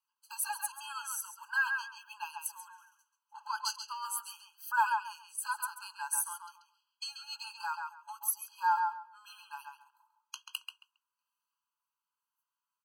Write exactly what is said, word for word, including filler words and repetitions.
Ezekiel so naanị iri na itoolu ụbọchị Tọzdee, Fraịde, Satọde na Sọnde. Ihu ị ga-abụ otu ihe ahụ mmiri na ikuku.